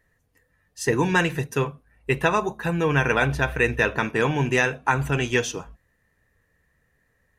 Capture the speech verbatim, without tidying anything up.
Según manifestó, estaba buscando una revancha frente al campeón mundial Anthony Joshua.